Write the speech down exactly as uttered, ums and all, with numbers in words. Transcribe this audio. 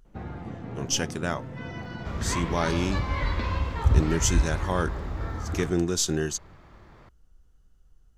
Don't check it out. C Y E and Nurses at Heart is giving listeners